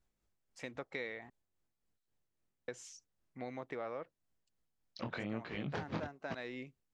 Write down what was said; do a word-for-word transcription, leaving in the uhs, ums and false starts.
Siento que es muy motivador porque Ok, es como ok. que tan, tan, tan ahí.